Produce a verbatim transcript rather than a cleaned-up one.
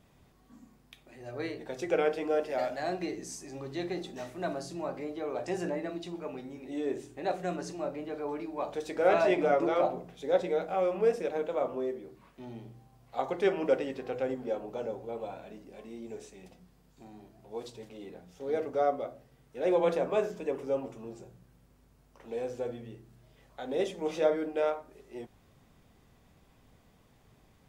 Ekachika nti ngati nange ngojeke nafuna amasimu agenjalo atenze nalina mu kibuga mwennyini. Yes. Nenda afuna amasimu agenjalo gawoliwa. Tochigarati nga ngambo. Tochigarati nga awe mwese atataba mwebyo. Mm. Akote mundu atejete tatali mbya muganda okubanga ali ali innocent. Mm. Obochitegeera. So mm. yatugamba yalayiwa bati amazi tojja kutuza mutunuza. Tunayazza bibye. Anayeshi kunosha byonna